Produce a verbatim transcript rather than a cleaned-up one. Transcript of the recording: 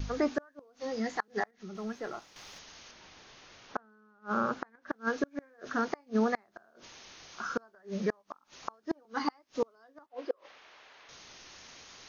能被遮住，我现在已经想不起来是什么东西了。嗯，反正可能就是可能带牛奶的喝的饮料吧。哦，对，我们还煮了热红酒。